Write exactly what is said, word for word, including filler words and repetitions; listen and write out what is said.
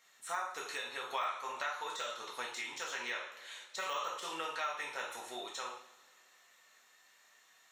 Pháp thực hiện hiệu quả công tác hỗ trợ thủ tục hành chính cho doanh nghiệp, trong đó tập trung nâng cao tinh thần phục vụ trong